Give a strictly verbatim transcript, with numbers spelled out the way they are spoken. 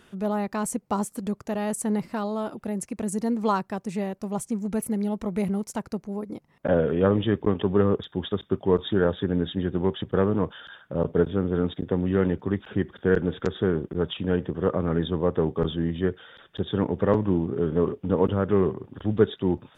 byla jakási past, do které se nechal ukrajinský prezident vlákat, že to vlastně vůbec nemělo proběhnout takto původně? Já vím, že kolem toho bude spousta spekulací, ale já si nemyslím, že to bylo připraveno. Prezident Zelenský tam udělal několik chyb, které dneska se začínají teprve analyzovat a ukazují, že přece jenom opravdu neodhadl vůbec tu